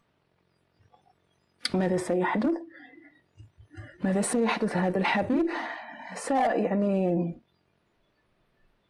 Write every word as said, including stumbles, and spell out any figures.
ماذا سيحدث؟ ماذا سيحدث هذا الحبيب؟ س يعني